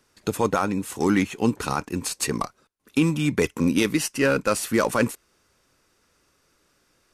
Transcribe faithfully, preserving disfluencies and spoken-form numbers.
sagte Frau Darling fröhlich und trat ins Zimmer. »In die Betten. Ihr wisst ja, dass wir auf ein